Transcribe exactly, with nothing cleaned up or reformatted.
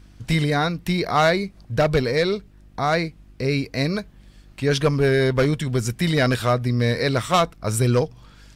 טיליאן, T I L L I A N, כי יש גם ביוטיוב איזה טיליאן אחד עם L אחת, אז זה לא.